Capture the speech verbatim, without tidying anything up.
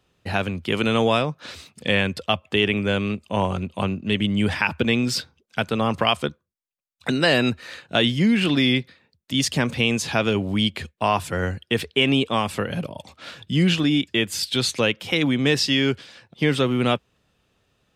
haven't given in a while, and updating them on on maybe new happenings at the nonprofit. And then uh, usually these campaigns have a weak offer, if any offer at all. Usually it's just like, hey, we miss you. Here's what we went up.